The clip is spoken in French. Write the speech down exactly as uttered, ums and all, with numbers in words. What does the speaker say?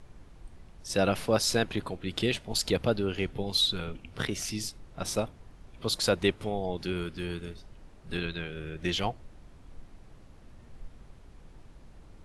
C'est à la fois simple et compliqué. Je pense qu'il n'y a pas de réponse euh, précise à ça. Je pense que ça dépend de, de, de, de, de- des gens.